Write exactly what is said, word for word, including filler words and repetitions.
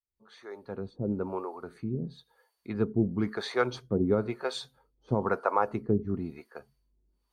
Una col·lecció interessant de monografies i de publicacions periòdiques sobre temàtica jurídica.